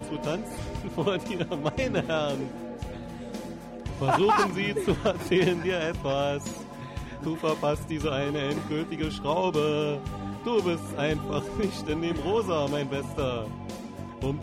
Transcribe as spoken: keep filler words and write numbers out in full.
zu tanzen vor dir, meine Herren. Versuchen Sie zu erzählen dir etwas. Du verpasst diese eine endgültige Schraube. Du bist einfach nicht in dem Rosa, mein Bester.